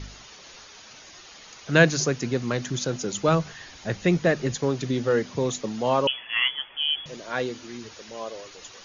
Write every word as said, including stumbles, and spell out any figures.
And I'd just like to give my two cents as well. I think that it's going to be very close. The model, and I agree with the model on this one.